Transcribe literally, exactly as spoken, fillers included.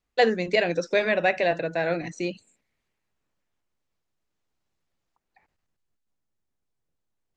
La desmintieron, entonces fue verdad que la trataron así.